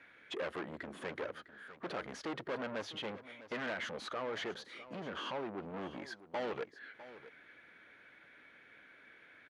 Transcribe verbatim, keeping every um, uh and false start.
effort you can think of. We're talking State Department messaging, international scholarships, even Hollywood movies, all of it.